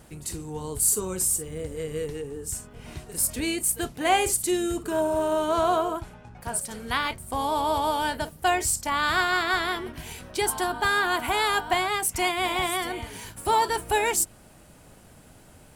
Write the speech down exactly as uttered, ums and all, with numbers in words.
to all sources. The street's the place to go, 'cause tonight for the first time, just about half past ten, for the first